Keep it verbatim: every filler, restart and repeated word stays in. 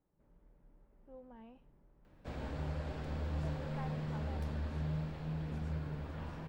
รู้ไหมกลายเป็นเขาแล้ว